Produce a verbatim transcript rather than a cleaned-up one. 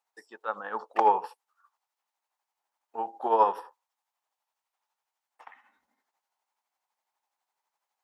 Aqui também, o Corvo. O Corvo.